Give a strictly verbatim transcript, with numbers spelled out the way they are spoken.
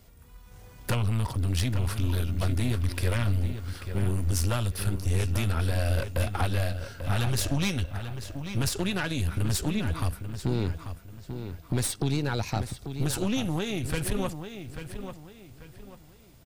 طبعا نقعد نجيبهم في البنديه بالكيران وبزلالة، فهمتني، هادين على على على مسؤولين مسؤولين عليه. احنا مسؤولين على الحافظ، مسؤولين على الحافظ، مسؤولين وين في ألفين